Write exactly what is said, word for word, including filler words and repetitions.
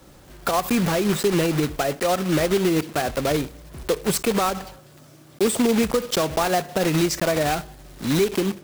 काफ़ी भाई उसे नहीं देख पाए थे और मैं भी नहीं देख पाया था भाई। तो उसके बाद उस मूवी को चौपाल ऐप पर रिलीज करा गया, लेकिन